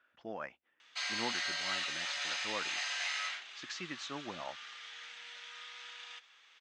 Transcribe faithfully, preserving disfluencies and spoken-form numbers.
ploy in order to blind the Mexican authorities succeeded so well